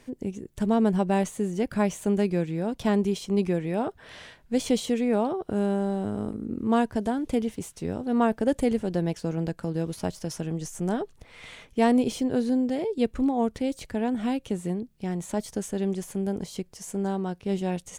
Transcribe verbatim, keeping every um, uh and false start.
e, tamamen habersizce karşısında görüyor. Kendi işini görüyor ve şaşırıyor. E, markadan telif istiyor ve markada telif ödemek zorunda kalıyor bu saç tasarımcısına. Yani işin özünde yapımı ortaya çıkaran herkesin, yani saç tasarımcısından ışıkçısına, makyaj artistine,